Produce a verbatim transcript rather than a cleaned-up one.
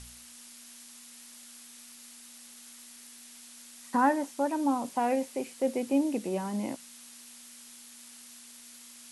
Servis var ama serviste, işte, dediğim gibi, yani